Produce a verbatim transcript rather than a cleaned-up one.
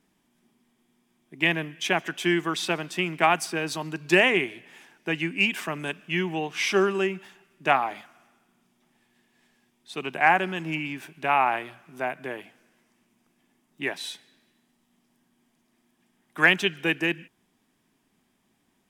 Again, in chapter two, verse seventeen, God says, on the day that you eat from it, you will surely die. So did Adam and Eve die that day? Yes. Granted, they did